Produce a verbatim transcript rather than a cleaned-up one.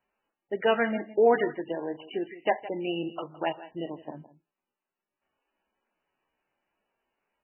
The government ordered the village to accept the name of West Middleton.